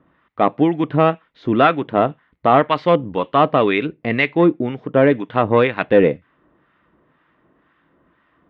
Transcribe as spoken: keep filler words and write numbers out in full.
কাপোৰ গুঠা, চোলা গুঠা, তাৰ পাছত বতা টাৱেল এনেকৈ ঊণ সূতাৰে গুঠা হয় হাতেৰে।